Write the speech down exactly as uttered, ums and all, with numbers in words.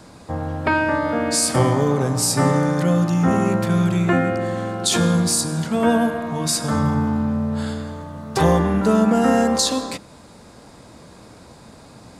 소란스러운 이별이 촌스러워서 덤덤한 척